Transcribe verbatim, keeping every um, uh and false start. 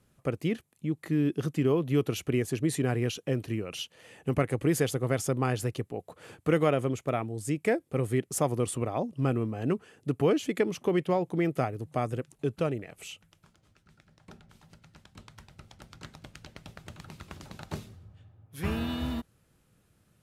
partir e o que retirou de outras experiências missionárias anteriores. Não perca por isso esta conversa mais daqui a pouco. Por agora vamos para a música, para ouvir Salvador Sobral, Mano a Mano. Depois ficamos com o habitual comentário do padre Tony Neves.